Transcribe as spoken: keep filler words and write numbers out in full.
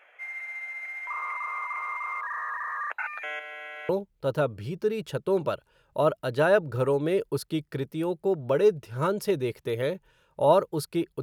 तथा भीतरी छतों पर और अजायब घरों में उसकी कृतियों को बड़े ध्यान से देखते हैं, और उसकी